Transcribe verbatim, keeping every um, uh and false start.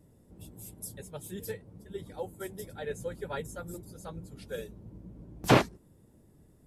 Es war sicherlich aufwendig, eine solche Weinsammlung zusammenzustellen.